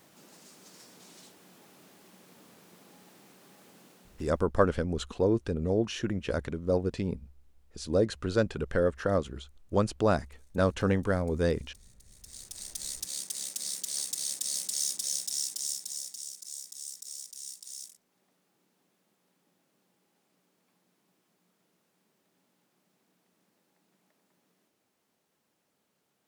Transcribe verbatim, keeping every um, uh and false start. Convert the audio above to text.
The upper part of him was clothed in an old shooting jacket of velveteen. His legs presented a pair of trousers, once black, now turning brown with age.